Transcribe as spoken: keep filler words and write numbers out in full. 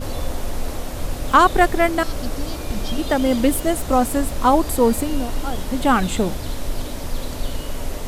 આ પ્રકરણના પછી તમે બિઝનેસ પ્રોસેસ આઉટસોર્સિંગનો અર્થ જાણશો.